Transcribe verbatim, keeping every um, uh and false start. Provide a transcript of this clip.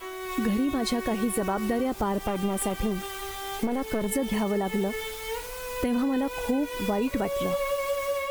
घरी माझ्या काही जबाबदाऱ्या पार पाडण्यासाठी मला कर्ज घ्यावं लागलं तेव्हा मला खूप वाईट वाटलं.